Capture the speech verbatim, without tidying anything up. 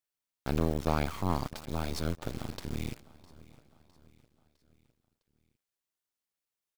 and all thy heart lies open unto me.